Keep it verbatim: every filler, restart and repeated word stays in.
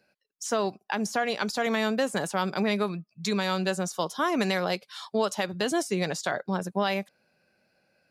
so I'm starting, I'm starting my own business, or I'm, I'm going to go do my own business full time. And they're like, well, what type of business are you going to start? Well, I was like, well, I